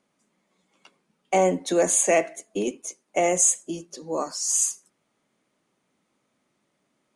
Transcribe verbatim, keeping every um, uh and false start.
and to accept it as it was.